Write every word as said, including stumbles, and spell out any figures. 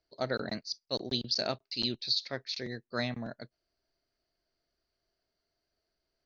utterance, but leaves it up to you to structure your grammar